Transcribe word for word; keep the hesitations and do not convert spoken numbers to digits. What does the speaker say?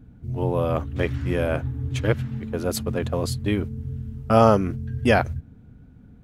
we'll uh, make the uh, trip, because that's what they tell us to do. Um, yeah.